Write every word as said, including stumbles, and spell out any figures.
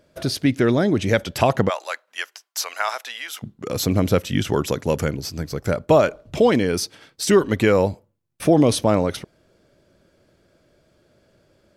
to speak their language. You have to talk about, like, you have to somehow have to use, uh, sometimes have to use words like love handles and things like that. But point is, Stuart McGill, foremost spinal expert.